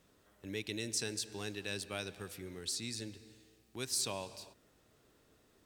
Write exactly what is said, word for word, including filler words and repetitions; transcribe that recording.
and make an incense blended as by the perfumer, seasoned with salt